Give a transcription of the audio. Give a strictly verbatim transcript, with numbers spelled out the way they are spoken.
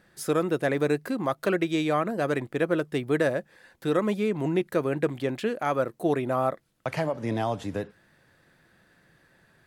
சிறந்த தலைவருக்கு மக்களிடையேயான அவரின் பிரபலத்தை விட திறமையே முன்னிற்க வேண்டும் என்று அவர் கூறினார். I came up with the analogy that